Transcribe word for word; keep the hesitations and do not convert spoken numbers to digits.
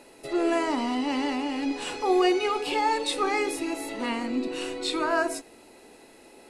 Plan when you can't trace his hand. Trust